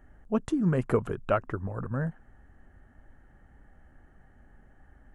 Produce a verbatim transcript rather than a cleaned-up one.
What do you make of it, Doctor Mortimer?